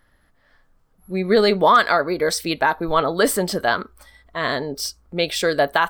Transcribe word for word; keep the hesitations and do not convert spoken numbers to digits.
we really want our readers' feedback. We want to listen to them and make sure that that's